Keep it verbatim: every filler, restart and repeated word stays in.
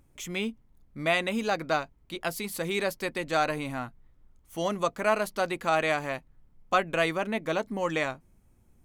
ਕਸ਼ਮੀ, ਮੈਂ ਨਹੀਂ ਲੱਗਦਾ ਕਿ ਅਸੀਂ ਸਹੀ ਰਸਤੇ 'ਤੇ ਜਾ ਰਹੇ ਹਾਂ। ਫੋਨ ਵੱਖਰਾ ਰਸਤਾ ਦਿਖਾ ਰਿਹਾ ਹੈ ਪਰ ਡਰਾਈਵਰ ਨੇ ਗ਼ਲਤ ਮੋੜ ਲਿਆ।